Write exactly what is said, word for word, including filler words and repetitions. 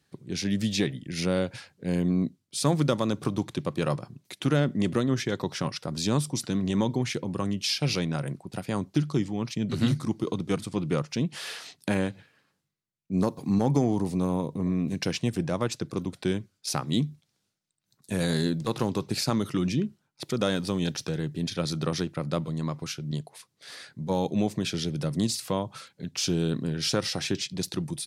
jeżeli widzieli, że ym, są wydawane produkty papierowe, które nie bronią się jako książka, w związku z tym nie mogą się obronić szerzej na rynku, trafiają tylko i wyłącznie do mhm. ich grupy odbiorców, odbiorczyń, e, no to mogą równocześnie wydawać te produkty sami, e, dotrą do tych samych ludzi, sprzedają je cztery pięć razy drożej, prawda, bo nie ma pośredników. Bo umówmy się, że wydawnictwo czy szersza sieć dystrybuc-